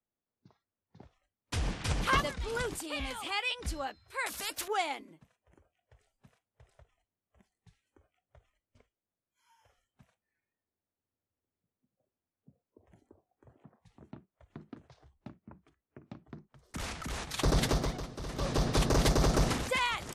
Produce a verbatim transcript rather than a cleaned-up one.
The blue team is heading to a perfect win!